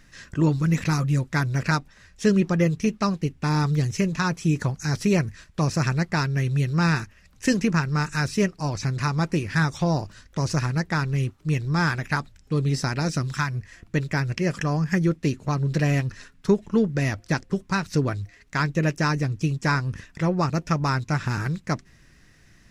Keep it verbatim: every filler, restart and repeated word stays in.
รวมไว้ในคราวเดียวกันนะครับซึ่งมีประเด็นที่ต้องติดตามอย่างเช่นท่าทีของอาเซียนต่อสถานการณ์ในเมียนมาซึ่งที่ผ่านมาอาเซียนออกฉันทามติห้าข้อต่อสถานการณ์ในเมียนมานะครับโดยมีสาระสำคัญเป็นการเรียกร้องให้ยุติความรุนแรงทุกรูปแบบจากทุกภาคส่วนการเจรจาอย่างจริงจังระหว่างรัฐบาลทหารกับ